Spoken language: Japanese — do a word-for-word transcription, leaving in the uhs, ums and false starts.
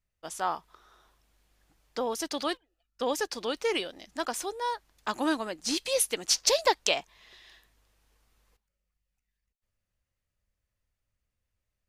はさ、どうせ届い、どうせ届いてるよね。なんかそんな、あ、ごめんごめん。ジーピーエス って今ちっちゃいんだっけ？